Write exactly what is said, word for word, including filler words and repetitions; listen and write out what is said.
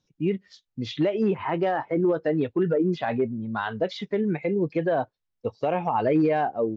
كتير، مش لاقي حاجة حلوة تانية، كل الباقيين مش عاجبني. ما عندكش فيلم حلو كده تقترحه عليا، او